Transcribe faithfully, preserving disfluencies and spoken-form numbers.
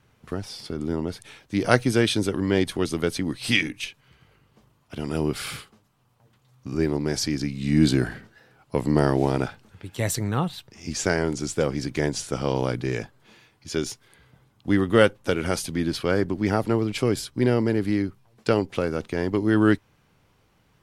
press, said Lionel Messi. The accusations that were made towards Lavezzi were huge. I don't know if Lionel Messi is a user of marijuana. I'd be guessing not. He sounds as though he's against the whole idea. He says, we regret that it has to be this way, but we have no other choice. We know many of you don't play that game, but we were